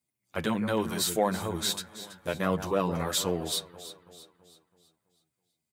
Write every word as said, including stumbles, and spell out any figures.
I don't know this foreign host that now dwell in our souls.